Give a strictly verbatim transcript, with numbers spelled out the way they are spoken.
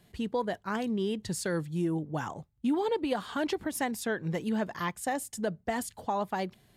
people that I need to serve you well. You want to be one hundred percent certain that you have access to the best qualified